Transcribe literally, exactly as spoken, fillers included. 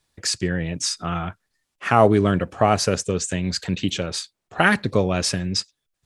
experience. Uh, how we learn to process those things can teach us practical lessons,